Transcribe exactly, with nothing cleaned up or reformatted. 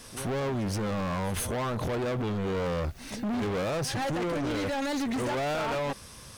fois où il faisait un, un froid incroyable. Euh, oui. Et voilà, c'est ah, cool. Ah, t'as connu l'hivernal du Blizzard. Ouais,